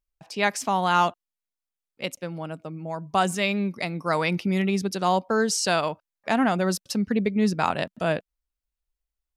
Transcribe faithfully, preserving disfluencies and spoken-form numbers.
F T X fallout. It's been one of the more buzzing and growing communities with developers. So I don't know, there was some pretty big news about it, but